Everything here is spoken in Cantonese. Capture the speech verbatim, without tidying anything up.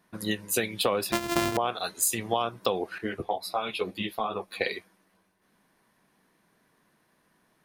陳賢正在青山灣銀線灣道勸學生早啲返屋企